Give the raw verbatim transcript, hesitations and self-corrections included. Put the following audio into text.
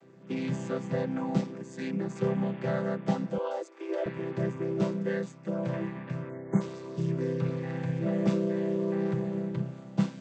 Y sostener, si me asomo cada tanto a espiarte desde donde estoy.